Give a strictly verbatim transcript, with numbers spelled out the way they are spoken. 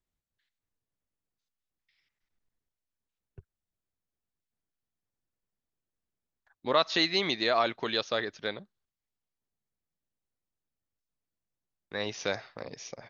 Murat şey değil miydi ya alkol yasağı getireni? Neyse, neyse.